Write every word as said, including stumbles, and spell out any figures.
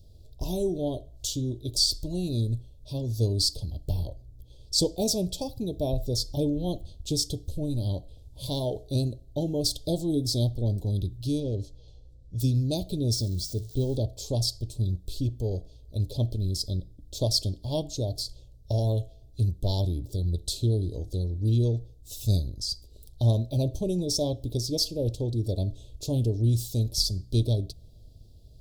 I want to explain how those come about. So as I'm talking about this, I want just to point out how in almost every example I'm going to give, the mechanisms that build up trust between people and companies and trust in objects are embodied, they're material, they're real things. Um, and I'm pointing this out because yesterday I told you that I'm trying to rethink some big ideas.